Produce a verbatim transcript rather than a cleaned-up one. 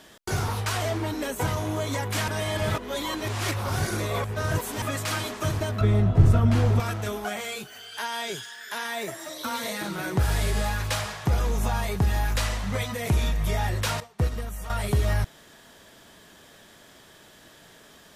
So move out the way. I, I, I am a rider, provider. Bring the heat, girl, up with the fire.